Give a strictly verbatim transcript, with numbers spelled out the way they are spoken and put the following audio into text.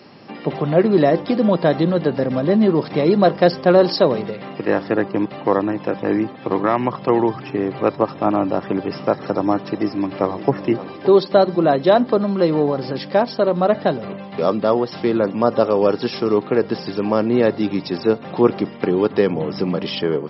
په کونړ ولایت کې د معتادینو د درملنې روغتیايي مرکز تړل شوی دی. په اخره کې کورنۍ تداوی پروګرام مخ ته وړو چې بدبختانه داخل بستر خدمات چې د زموږ توقف دي. د استاد ګلال جان په نوم له یو ورزشکار سره مرکه لرو. هم دا اوس فعلا ما دغه ورزش شروع کړی د زمانه یادېږي چې زه کور کې پریوته مو زه مریض شوی و.